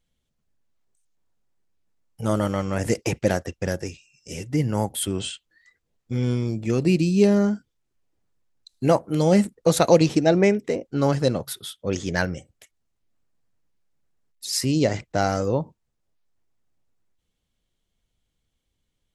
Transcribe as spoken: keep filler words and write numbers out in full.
No, no, no, no, es de, espérate, espérate, es de Noxus. Mm, yo diría, no, no es, o sea, originalmente no es de Noxus, originalmente. Sí ha estado,